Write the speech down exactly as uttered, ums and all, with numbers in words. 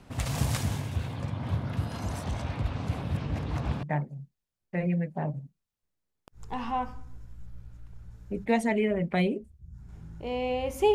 Me pago. Ajá. ¿Y tú has salido del país? Eh, sí.